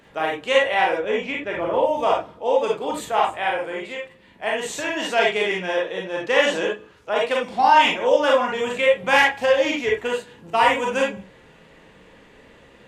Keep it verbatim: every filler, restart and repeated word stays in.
They get out of Egypt, they got all the all the good stuff out of Egypt, and as soon as they get in the in the desert, they complain. All they want to do is get back to Egypt because they were the